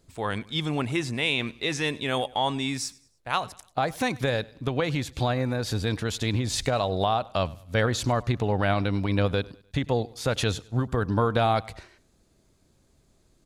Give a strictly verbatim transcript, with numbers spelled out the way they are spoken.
for him, even when his name isn't, you know, on these ballots. I think that the way he's playing this is interesting. He's got a lot of very smart people around him. We know that people such as Rupert Murdoch,